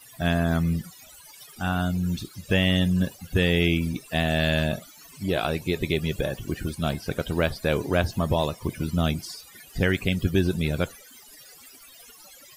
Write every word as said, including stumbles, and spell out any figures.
Um, and then they, uh, yeah, they gave, they gave me a bed, which was nice. I got to rest out, rest my bollock, which was nice. Terry came to visit me. I got